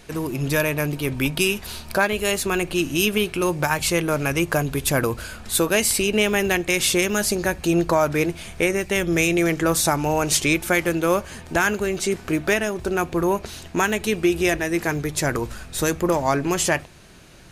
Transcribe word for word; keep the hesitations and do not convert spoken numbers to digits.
Injure అయినందుకే బిగ్గి కానీ guys మనకి ఈ వీక్లో బ్యాక్ షేర్లో ఉన్నది కనిపించాడు. సో గైస్ సీన్ ఏమైందంటే షేమస్ ఇంకా కింగ్ కార్బిన్ ఏదైతే మెయిన్ ఈవెంట్లో సమోవన్ స్ట్రీట్ ఫైట్ ఉందో దాని గురించి ప్రిపేర్ అవుతున్నప్పుడు మనకి బిగ్గి అనేది కనిపించాడు. సో ఇప్పుడు ఆల్మోస్ట్